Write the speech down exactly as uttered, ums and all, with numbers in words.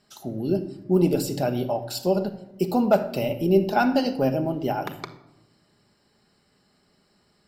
School, Università di Oxford, e combatté in entrambe le guerre mondiali.